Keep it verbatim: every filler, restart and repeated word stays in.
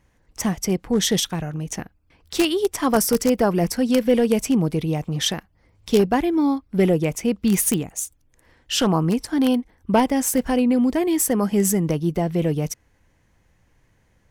تحت پوشش قرار میده که این توسط دولت‌های ولایتی مدیریت میشه که برای ما ولایت بی سی است. شما میتونین بعد از سپری نمودن سه ماه زندگی در ولایت